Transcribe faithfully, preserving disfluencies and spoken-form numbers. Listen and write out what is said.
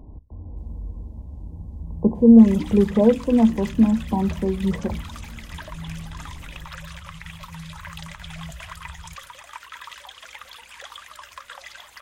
Почему не включается насосная станция «Вихрь»?